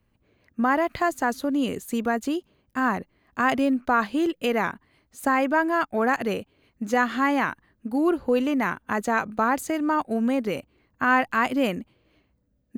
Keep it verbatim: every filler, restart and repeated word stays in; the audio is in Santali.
ᱢᱟᱨᱟᱴᱷᱟ ᱥᱟᱥᱚᱱᱤᱭᱟᱹ ᱥᱤᱵᱟᱡᱤ ᱟᱨ ᱟᱡᱨᱮᱱ ᱯᱟᱹᱦᱤᱞ ᱮᱨᱟ ᱥᱟᱭᱵᱟᱝ ᱟᱜ ᱚᱲᱟᱜ ᱨᱮ ᱡᱟᱸᱦᱟᱭᱟᱜ ᱜᱩᱨ ᱦᱳᱭ ᱞᱮᱱᱟ ᱟᱡᱟᱜ ᱵᱟᱨ ᱥᱮᱨᱢᱟ ᱩᱢᱮᱨ ᱨᱮ ᱟᱨ ᱟᱡᱨᱮᱱ